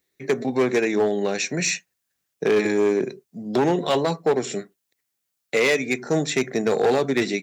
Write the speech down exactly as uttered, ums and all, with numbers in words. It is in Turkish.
de bu bölgede yoğunlaşmış. Ee, bunun Allah korusun eğer yıkım şeklinde olabilecek